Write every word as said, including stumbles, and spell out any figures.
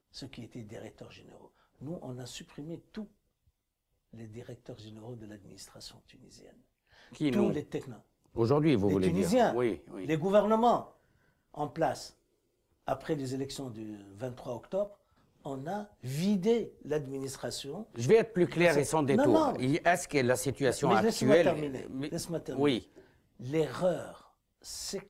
ceux qui étaient directeurs généraux. Nous, on a supprimé tous les directeurs généraux de l'administration tunisienne. Qui, tous nous les technos. Aujourd'hui, vous les voulez Tunisiens, dire oui, oui. Les gouvernements en place, après les élections du vingt-trois octobre, on a vidé l'administration. Je vais être plus clair et sans détour. Est-ce que la situation mais actuelle... Laisse-moi terminer. Mais... Laisse-moi terminer. Oui. L'erreur, c'est